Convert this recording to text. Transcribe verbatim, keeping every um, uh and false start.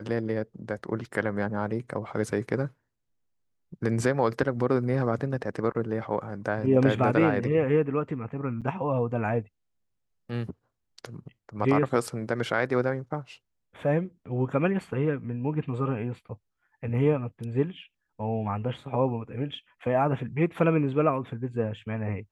اللي هي اللي هي ده تقول الكلام يعني عليك او حاجه زي كده. لان زي ما قلت لك برضه ان هي بعدين هتعتبره اللي هي حقوقها، ده هي ده مش ده, ده بعدين، العادي. هي هي دلوقتي معتبره ان ده حقوقها وده العادي. امم. طب طب ما هي تعرف اصلا إن ده مش عادي وده ما ينفعش. فاهم. وكمان يا اسطى هي من وجهه نظرها ايه يا اسطى؟ ان هي ما بتنزلش او ما عندهاش صحاب وما بتقابلش، فهي قاعده في البيت. فانا بالنسبه لي اقعد في البيت زي اشمعنى هي